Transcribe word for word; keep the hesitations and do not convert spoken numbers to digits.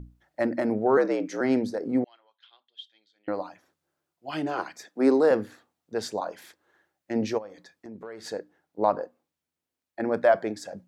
and, and worthy dreams that you want to accomplish things in your life. Why not? We live this life. Enjoy it. Embrace it. Love it. And with that being said,